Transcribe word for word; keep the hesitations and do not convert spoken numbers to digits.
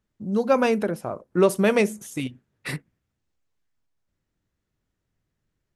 Nunca me ha interesado. Los memes, sí.